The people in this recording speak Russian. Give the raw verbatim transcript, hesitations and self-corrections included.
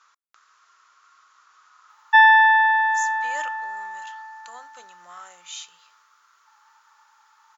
сбер умер тон понимающий